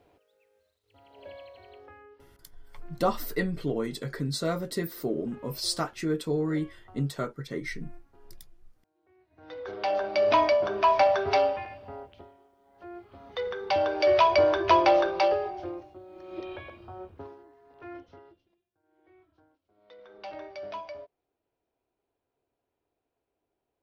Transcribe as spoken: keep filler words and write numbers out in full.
Duff employed a conservative form of statutory interpretation.